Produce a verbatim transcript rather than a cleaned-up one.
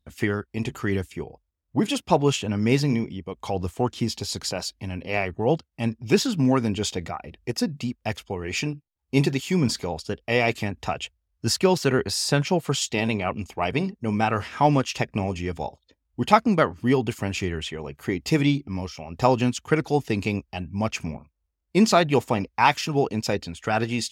fear into creative fuel. We've just published an amazing new ebook called The Four Keys to Success in an A I World, and this is more than just a guide. It's a deep exploration into the human skills that A I can't touch, the skills that are essential for standing out and thriving, no matter how much technology evolves. We're talking about real differentiators here, like creativity, emotional intelligence, critical thinking, and much more. Inside, you'll find actionable insights and strategies